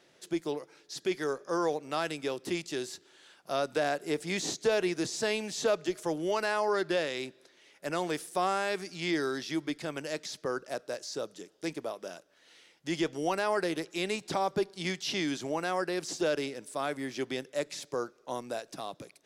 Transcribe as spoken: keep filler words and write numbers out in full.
Speaker, Speaker Earl Nightingale teaches uh, that if you study the same subject for one hour a day, in only five years, you'll become an expert at that subject. Think about that. If you give one hour a day to any topic you choose, one hour a day of study, in five years, you'll be an expert on that topic.